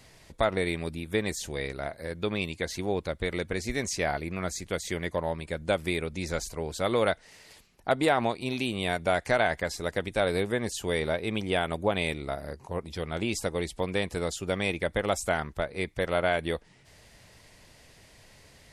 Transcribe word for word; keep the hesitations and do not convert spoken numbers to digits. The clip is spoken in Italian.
Parleremo di Venezuela. Eh, domenica si vota per le presidenziali in una situazione economica davvero disastrosa. Allora, abbiamo in linea da Caracas, la capitale del Venezuela, Emiliano Guanella, giornalista, corrispondente dal Sud America per La Stampa e per la radio